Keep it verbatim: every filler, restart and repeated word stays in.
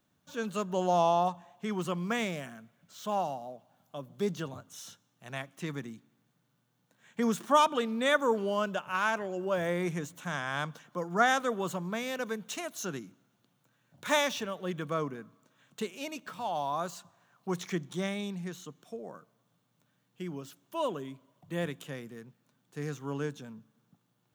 of the law, he was a man, Saul, of vigilance and activity. He was probably never one to idle away his time, but rather was a man of intensity, passionately devoted to any cause which could gain his support. He was fully dedicated to his religion.